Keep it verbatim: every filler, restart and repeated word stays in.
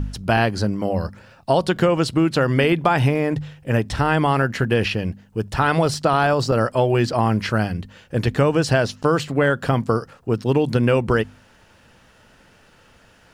bags, and more. Alta-Covas boots are made by hand in a time-honored tradition with timeless styles that are always on trend. And Tecovas has first wear comfort with little to no break.